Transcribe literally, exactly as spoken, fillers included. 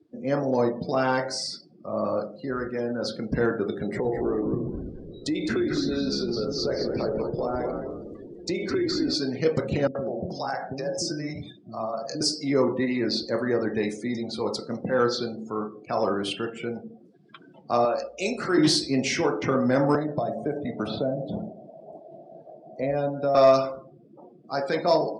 amyloid plaques, uh, here again as compared to the control group, decreases in the second type of plaque, decreases in hippocampal plaque density. Uh, this E O D is every other day feeding, so it's a comparison for calorie restriction. Uh, increase in short-term memory by fifty percent. And uh, I think I'll